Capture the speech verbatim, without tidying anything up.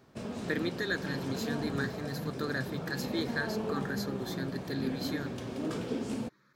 Permite la transmisión de imágenes fotográficas fijas con resolución de televisión.